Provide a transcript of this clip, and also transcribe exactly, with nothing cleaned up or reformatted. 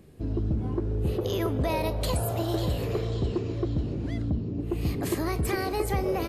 You better kiss me before time is running out.